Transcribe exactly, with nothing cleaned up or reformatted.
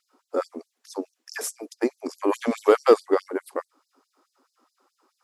Ähm, zum Essen, Trinken, sogar mit dem